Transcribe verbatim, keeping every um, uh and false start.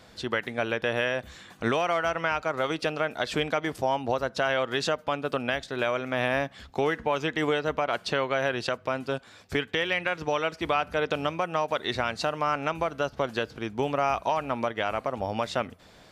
अच्छी बैटिंग कर लेते हैं। लोअर ऑर्डर में आकर रविचंद्रन अश्विन का भी फॉर्म बहुत अच्छा है और ऋषभ पंत तो नेक्स्ट लेवल में है। कोविड पॉजिटिव हुए थे पर अच्छे हो गए हैं ऋषभ पंत। फिर टेल एंडर्स बॉलर्स की बात करें तो नंबर नौ पर ईशांत शर्मा, नंबर दस पर जसप्रीत बुमराह और नंबर ग्यारह पर मोहम्मद शमी।